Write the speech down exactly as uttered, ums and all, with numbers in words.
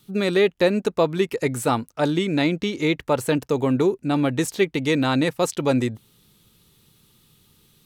ಅದಾದ್ಮೇಲೆ tenth public exam ಅಲ್ಲಿ ninety eight percent ತಗೊಂಡು ನಮ್ಮ ಡಿಸ್ಟ್ರಿಕ್ಟಿಗೆ ನಾನೇ ಫಸ್ಟ್ ಬಂದಿದ್ದು.